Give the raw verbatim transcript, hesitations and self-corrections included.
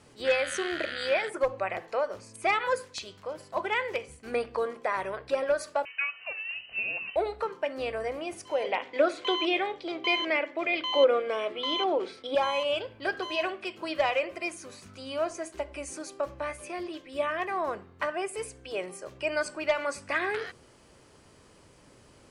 y es un riesgo para todos, seamos chicos o grandes. Me contaron que a los papás un compañero de mi escuela los tuvieron que internar por el coronavirus y a él lo tuvieron que cuidar entre sus tíos hasta que sus papás se aliviaron. A veces pienso que nos cuidamos tan